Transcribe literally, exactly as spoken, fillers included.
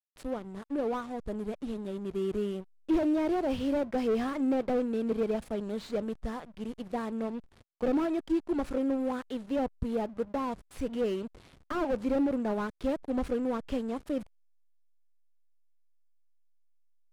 Twana nĩwe wahotanire ihenya-inĩ rĩrĩ. Ihenya rĩarehire ngahĩha nenda-inĩ rĩrĩa final cia mita ngiri ithano kũrĩa mũhanyũki kuma bũrũri-inĩ wa Ethiopia Godaf Tsegay agũthire mũruna wake kuma bũrũri-inĩ wa Kenya Faith